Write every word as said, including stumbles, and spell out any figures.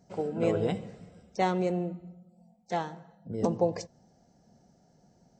គូមានចាមានចាបំពង់